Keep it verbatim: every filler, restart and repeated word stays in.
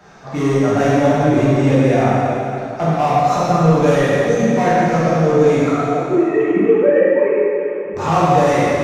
कि अदायगियों में भेज दिया गया, अब आप खत्म हो गए, पूरी पार्टी खत्म हो गई, भाग गए।